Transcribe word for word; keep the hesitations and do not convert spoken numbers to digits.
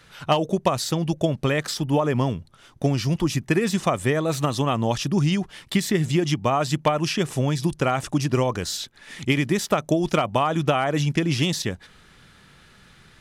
A ocupação do Complexo do Alemão, conjunto de treze favelas na zona norte do Rio, que servia de base para os chefões do tráfico de drogas. Ele destacou o trabalho da área de inteligência.